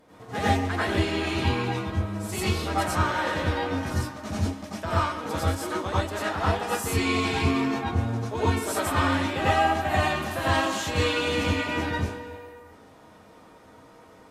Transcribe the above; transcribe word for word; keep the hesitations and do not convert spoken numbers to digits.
Wenn ein Lied sich verteilt, dann sollst du heute alles sehen, uns das eine Welt verstehen.